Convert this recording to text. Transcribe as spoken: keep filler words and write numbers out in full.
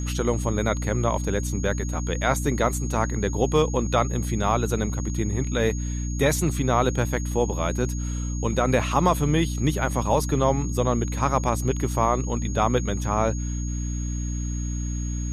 Stellung von Lennart Kämna auf der letzten Bergetappe. Erst den ganzen Tag in der Gruppe und dann im Finale seinem Kapitän Hindley dessen Finale perfekt vorbereitet. Und dann der Hammer für mich, nicht einfach rausgenommen, sondern mit Carapaz mitgefahren und ihn damit mental